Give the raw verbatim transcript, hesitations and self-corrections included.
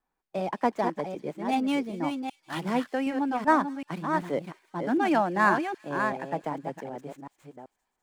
えー、赤ちゃんたちですね、乳児の話題というものがあります。まあ、どのような、えー、赤ちゃんたちはですね